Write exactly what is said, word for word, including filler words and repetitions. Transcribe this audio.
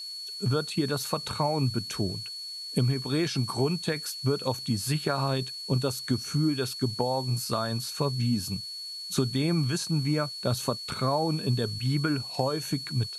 wird hier das Vertrauen betont. Im hebräischen Grundtext wird auf die Sicherheit und das Gefühl des Geborgenseins verwiesen. Zudem wissen wir, dass Vertrauen in der Bibel häufig mit